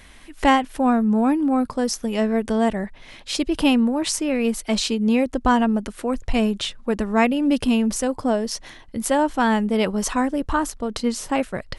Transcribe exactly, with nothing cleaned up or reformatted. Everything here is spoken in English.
Fat formed more and more closely over the letter. She became more serious as she neared the bottom of the fourth page, where the writing became so close and so fine that it was hardly possible to decipher it.